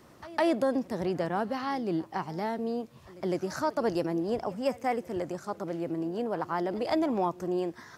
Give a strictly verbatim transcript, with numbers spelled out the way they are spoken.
أيضا تغريدة رابعة للإعلامي الذي خاطب اليمنيين، أو هي الثالثة الذي خاطب اليمنيين والعالم، بأن المواطنين